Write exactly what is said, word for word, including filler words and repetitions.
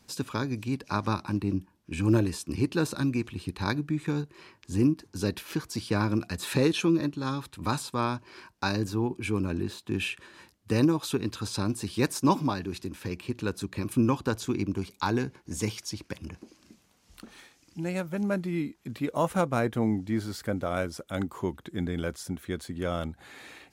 Die erste Frage geht aber an den Journalisten. Hitlers angebliche Tagebücher sind seit vierzig Jahren als Fälschung entlarvt. Was war also journalistisch dennoch so interessant, sich jetzt nochmal durch den Fake Hitler zu kämpfen, noch dazu eben durch alle sechzig Bände? Naja, wenn man die, die Aufarbeitung dieses Skandals anguckt in den letzten vierzig Jahren,